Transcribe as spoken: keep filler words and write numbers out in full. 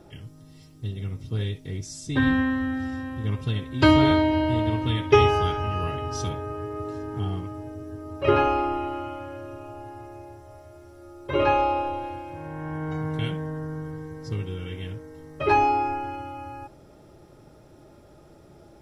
You know? And you're going to play a C, you're going to play an E flat, and you're going to play an A flat on your right. So, um, okay, so we do that again.